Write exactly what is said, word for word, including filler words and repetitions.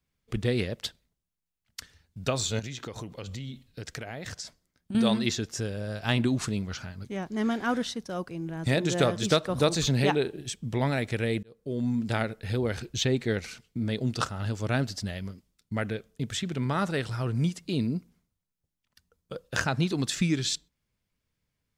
P D hebt, dat is een risicogroep. Als die het krijgt, mm-hmm. dan is het uh, einde oefening waarschijnlijk. Ja, nee, mijn ouders zitten ook inderdaad Hè, in dus dat, dus dat, dat is een hele ja. belangrijke reden om daar heel erg zeker mee om te gaan, heel veel ruimte te nemen. Maar de, in principe de maatregelen houden niet in. Het gaat niet om het virus